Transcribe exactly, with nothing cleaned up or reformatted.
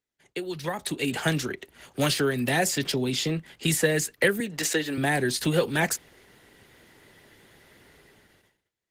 It will drop to eight hundred. Once you're in that situation, he says every decision matters to help max